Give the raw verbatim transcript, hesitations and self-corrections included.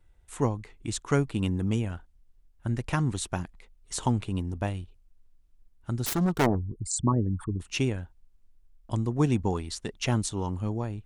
Frog is croaking in the mere, and the canvasback is honking in the bay, and the summer girl is smiling full of cheer on the willy boys that chance along her way.